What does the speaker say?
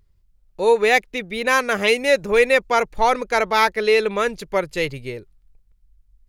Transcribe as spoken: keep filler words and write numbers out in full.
ओ व्यक्ति बिना नहयने धोने परफॉर्म करबाक लेल मञ्च पर चढ़ि गेल।